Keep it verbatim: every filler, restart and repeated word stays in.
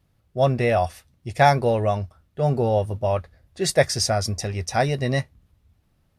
One day off. You can't go wrong. Don't go overboard. Just exercise until you're tired, innit?